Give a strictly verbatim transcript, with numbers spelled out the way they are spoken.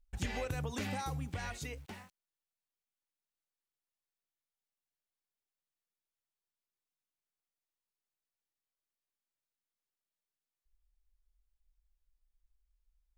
You wouldn't believe how we wow shit.